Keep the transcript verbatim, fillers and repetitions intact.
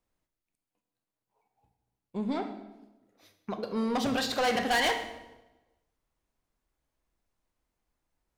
Mhm. Możemy prosić kolejne pytanie?